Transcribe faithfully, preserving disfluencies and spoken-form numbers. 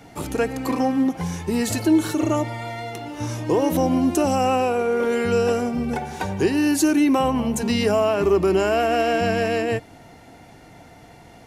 Trekt krom, is dit een grap of om te huilen? Is er iemand die haar benijdt?